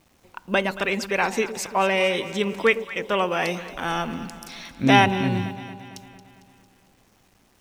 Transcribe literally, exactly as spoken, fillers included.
banyak terinspirasi oleh Jim Kwik itu loh, Bay. Um, dan hmm.